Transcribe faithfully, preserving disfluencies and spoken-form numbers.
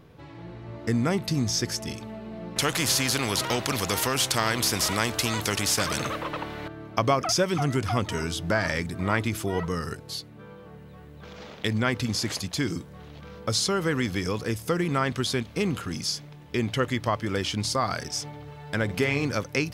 In nineteen sixty, turkey season was open for the first time since nineteen thirty-seven. About seven hundred hunters bagged ninety-four birds. In nineteen sixty-two, a survey revealed a thirty-nine percent increase in turkey population size and a gain of eight